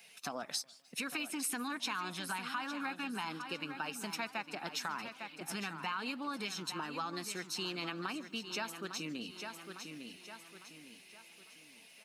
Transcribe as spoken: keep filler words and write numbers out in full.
If you're facing similar challenges, I highly recommend giving Bison Trifecta a try. It's been a valuable addition to my wellness routine, and it might be just what you need.